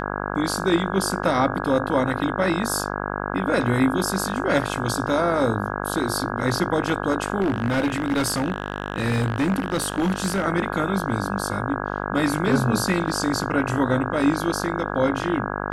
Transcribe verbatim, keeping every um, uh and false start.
Com isso daí você tá apto a atuar naquele país. E, velho, aí você se diverte. Você tá. você- você- aí você pode atuar, tipo, na área de imigração, é, dentro das cortes americanas mesmo, sabe? Mas mesmo Uhum. sem licença para advogar no país, você ainda pode.